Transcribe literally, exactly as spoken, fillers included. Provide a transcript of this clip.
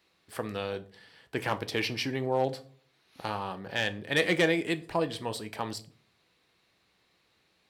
from the the competition shooting world. Um, and and it, again, it, it probably just mostly comes